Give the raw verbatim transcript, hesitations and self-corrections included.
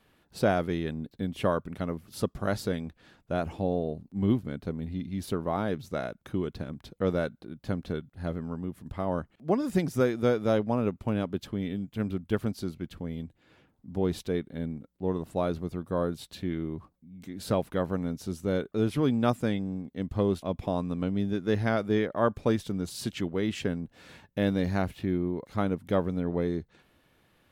savvy and, and sharp and kind of suppressing that whole movement. I mean, he, he survives that coup attempt, or that attempt to have him removed from power. One of the things that, that, that I wanted to point out between, in terms of differences between Boy State and Lord of the Flies with regards to self-governance, is that there's really nothing imposed upon them. I mean, they have they are placed in this situation, and they have to kind of govern their way